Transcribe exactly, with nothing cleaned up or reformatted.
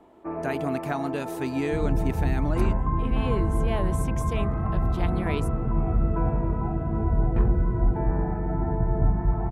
Date on the calendar for you and for your family? It is, yeah, the sixteenth of January.